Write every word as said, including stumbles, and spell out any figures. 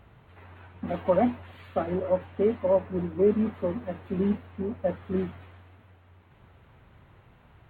The correct style of takeoff will vary from athlete to athlete.